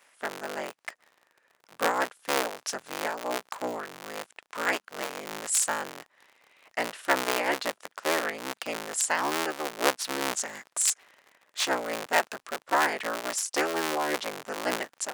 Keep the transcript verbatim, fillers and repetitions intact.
from the lake. Broad fields of yellow corn waved brightly in the sun, and from the edge of the clearing came the sound of a woodsman's axe, showing that the proprietor was still enlarging the limits of